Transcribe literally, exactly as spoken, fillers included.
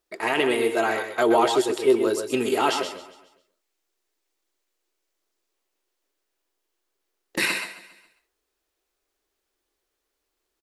anime that I, I watched as a kid was Inuyasha.